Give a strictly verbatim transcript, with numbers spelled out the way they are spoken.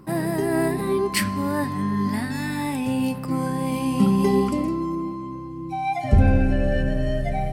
春来归。